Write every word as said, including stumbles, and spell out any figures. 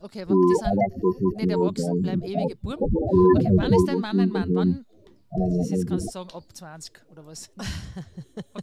Okay, die sind nicht erwachsen, bleiben ewige Buben. Okay, wann ist ein Mann ein Mann? Wann? Das ist jetzt, kannst du sagen, ab zwanzig oder was? Okay.